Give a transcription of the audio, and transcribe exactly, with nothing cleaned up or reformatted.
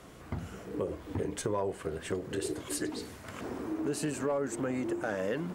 Well, getting too old for the short distances. This is Rosemead Anne.